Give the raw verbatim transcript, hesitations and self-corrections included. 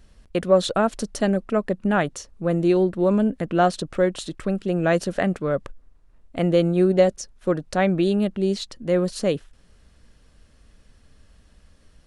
It was after ten o'clock at night when the old woman at last approached the twinkling lights of Antwerp, and they knew that, for the time being at least, they were safe.